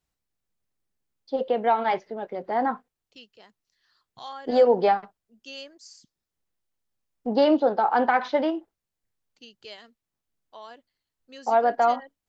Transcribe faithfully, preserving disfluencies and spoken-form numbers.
ठीक है, brown ice cream रख लेता है ना। ठीक है, और ये हो गया। गेम्स, गेम्स होता अंताक्षरी। ठीक है, और म्यूजिकल और बताओ चेयर।